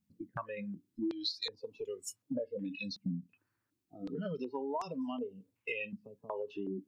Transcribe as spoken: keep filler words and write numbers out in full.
becoming used in some sort of measurement instrument. Uh, remember, there's a lot of money in psychology